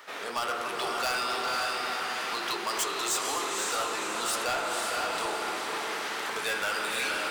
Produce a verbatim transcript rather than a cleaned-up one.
Memang ada peruntukan untuk maksud tersebut, negara dirumuskan untuk kepentingan negeri